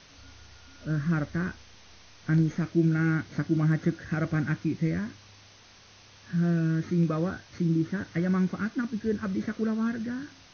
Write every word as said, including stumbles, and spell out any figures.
eh, harta anu sakumna sakumaha ceuk harapan aki teh ya sing bawa sing bisa aya manfaatna pikeun abdi sakulawarga.